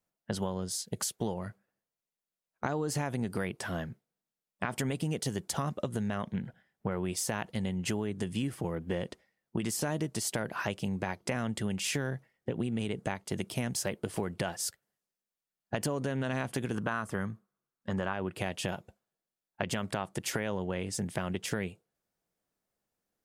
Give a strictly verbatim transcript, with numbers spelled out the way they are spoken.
as well as explore. I was having a great time. After making it to the top of the mountain, where we sat and enjoyed the view for a bit, we decided to start hiking back down to ensure that we made it back to the campsite before dusk. I told them that I have to go to the bathroom and that I would catch up. I jumped off the trail a ways and found a tree.